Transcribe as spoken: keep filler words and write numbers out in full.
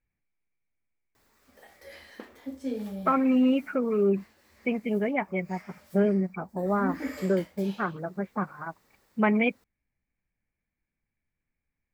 ตอนนี้คือจริงๆก็อยากเรียนภาษาเพิ่มนะคะเพราะว่าโดยพื้นฐานแล้วภาษามันไม่